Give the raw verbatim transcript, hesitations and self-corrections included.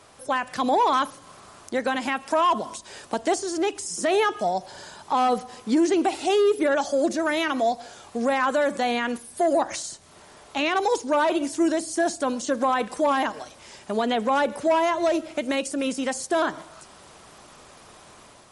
flap come off, you're going to have problems. But this is an example of using behavior to hold your animal rather than force. Animals riding through this system should ride quietly. And when they ride quietly, it makes them easy to stun.